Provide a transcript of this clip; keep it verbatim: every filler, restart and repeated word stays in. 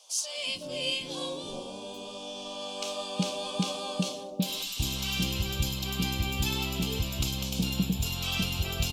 Safely home.